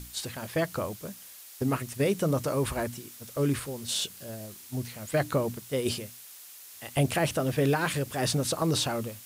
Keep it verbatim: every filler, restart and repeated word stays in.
te gaan verkopen. De markt weet dan dat de overheid die, dat oliefonds uh, moet gaan verkopen tegen. En krijgt dan een veel lagere prijs dan dat ze anders zouden